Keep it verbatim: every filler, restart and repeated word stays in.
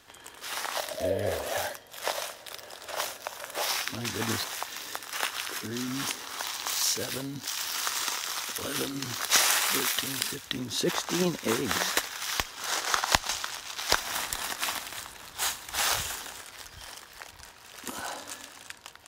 There they are. My goodness. Three, seven, eleven, thirteen, fifteen, sixteen eggs.